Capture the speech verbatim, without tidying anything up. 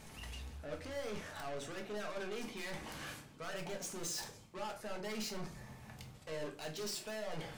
Okay, I was raking out underneath here, right against this rock foundation, and I just found